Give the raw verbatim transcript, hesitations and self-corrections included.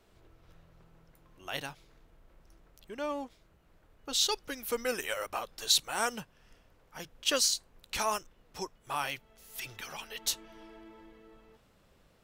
Later. You know, there's something familiar about this man. I just can't put my finger on it.